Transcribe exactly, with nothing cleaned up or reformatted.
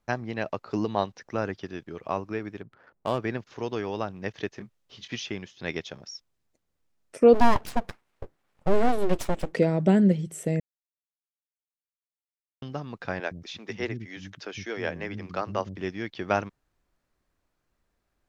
hem yine akıllı mantıklı hareket ediyor, algılayabilirim. Ama benim Frodo'ya olan nefretim hiçbir şeyin üstüne geçemez. Frodo çok uyuz bir çocuk ya. Ben de hiç sevmiyorum. Bundan mı kaynaklı? Şimdi herif yüzük taşıyor ya, ne bileyim, Gandalf bile diyor ki verme